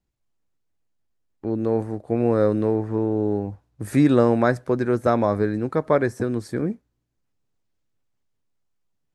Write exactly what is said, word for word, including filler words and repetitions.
O novo, como é? O novo vilão mais poderoso da Marvel. Ele nunca apareceu no filme?